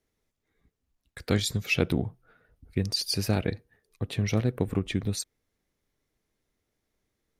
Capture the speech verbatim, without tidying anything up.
"Ktoś znów szedł, więc Cezary ociężale powrócił do sali."